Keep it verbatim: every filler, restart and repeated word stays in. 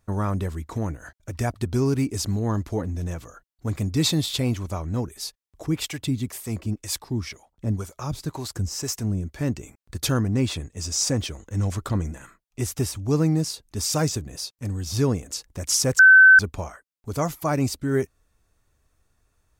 around every corner, adaptability is more important than ever. When conditions change without notice, quick strategic thinking is crucial. And with obstacles consistently impending, determination is essential in overcoming them. It's this willingness, decisiveness, and resilience that sets us apart. With our fighting spirit,